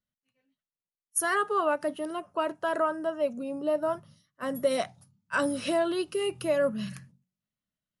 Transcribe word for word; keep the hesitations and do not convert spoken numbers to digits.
Sharapova cayó en la cuarta ronda de Wimbledon ante Angelique Kerber.